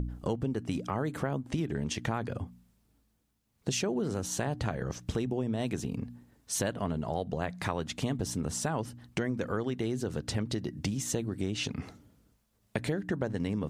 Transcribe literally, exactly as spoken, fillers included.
opened at the Ari Crowd Theater in Chicago. The show was a satire of Playboy magazine, set on an all-black college campus in the South during the early days of attempted desegregation. A character by the name of